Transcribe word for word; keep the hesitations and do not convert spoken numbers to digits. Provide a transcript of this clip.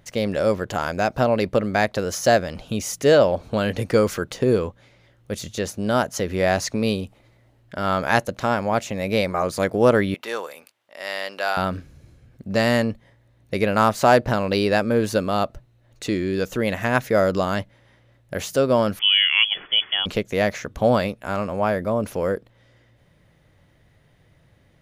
this game to overtime. That penalty put him back to the seven. He still wanted to go for two, which is just nuts if you ask me. Um, at the time watching the game, I was like, what are you doing? And um, then they get an offside penalty. That moves them up to the three and a half yard line. They're still going for it. Kick the extra point. I don't know why you're going for it.